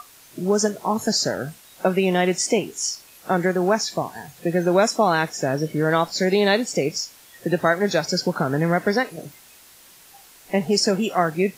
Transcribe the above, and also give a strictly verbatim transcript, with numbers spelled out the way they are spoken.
was an officer of the United States under the Westfall Act, because the Westfall Act says if you're an officer of the United States, the Department of Justice will come in and represent you. And he, so he argued